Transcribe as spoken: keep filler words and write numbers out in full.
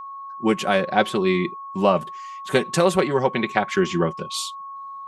which I absolutely loved. So tell us what you were hoping to capture as you wrote this.